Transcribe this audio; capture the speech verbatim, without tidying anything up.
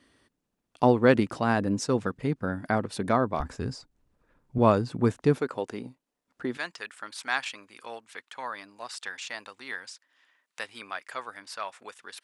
already clad in silver paper out of cigar boxes, was, with difficulty, prevented from smashing the old Victorian lustre chandeliers, that he might cover himself with